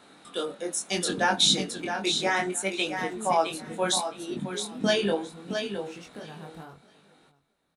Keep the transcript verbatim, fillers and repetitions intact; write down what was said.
to its introduction, it began setting the codes for speed, payload,